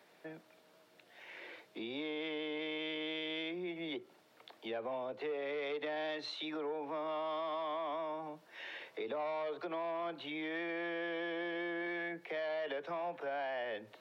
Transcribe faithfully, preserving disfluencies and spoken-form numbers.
Et il y avantait d'un si gros vent, et lorsque non Dieu, quelle tempête!